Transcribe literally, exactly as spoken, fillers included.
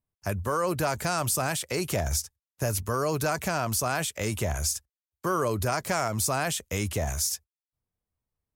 at burrow.com slash ACAST. That's burrow.com slash ACAST. burrow.com slash ACAST.